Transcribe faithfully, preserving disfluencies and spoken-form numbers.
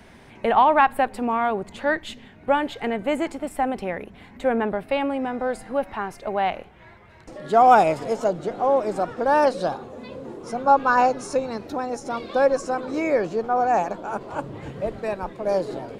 It all wraps up tomorrow with church, brunch, and a visit to the cemetery to remember family members who have passed away. Joy, it's a, oh, it's a pleasure. Some of them I hadn't seen in twenty some, thirty some years, you know that. It's been a pleasure.